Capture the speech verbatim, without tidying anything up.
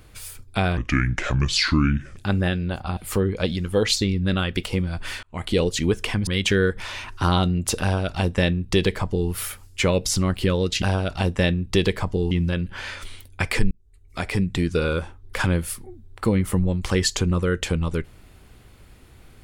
Uh, doing chemistry, and then uh, for at university, and then I became a archaeology with chemistry major, and uh, I then did a couple of jobs in archaeology. Uh, I then did a couple, and then I couldn't, I couldn't do the kind of going from one place to another to another.